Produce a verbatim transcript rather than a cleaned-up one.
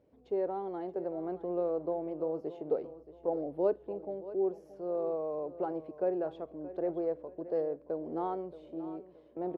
ce era înainte de momentul două mii douăzeci și doi. Promovări prin concurs, planificările așa cum trebuie făcute pe un an și membrii